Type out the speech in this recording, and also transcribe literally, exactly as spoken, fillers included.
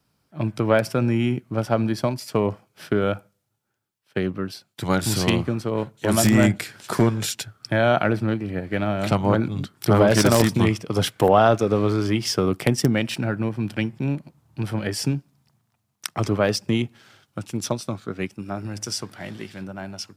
Und du weißt dann nie, was haben die sonst so für Fables? Du meinst Musik so, und so. Ja, Musik, manchmal, Kunst. Ja, alles Mögliche, genau. Ja. Klamotten. Du weißt dann oft nicht, oder Sport oder was weiß ich so. Du kennst die Menschen halt nur vom Trinken und vom Essen, aber du weißt nie, was den sonst noch bewegt. Und manchmal ist das so peinlich, wenn dann einer so